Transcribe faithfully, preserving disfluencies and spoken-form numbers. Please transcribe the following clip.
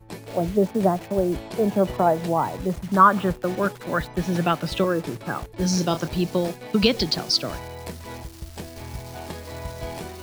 Like, this is actually enterprise-wide. This is not just the workforce. This is about the stories we tell. This is about the people who get to tell stories.